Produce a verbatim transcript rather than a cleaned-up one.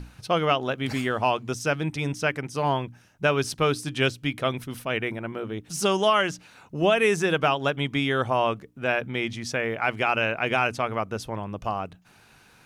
Talk about Let Me Be Your Hog, the seventeen-second song that was supposed to just be kung fu fighting in a movie. So, Lars, what is it about Let Me Be Your Hog that made you say, I've got to I got to talk about this one on the pod?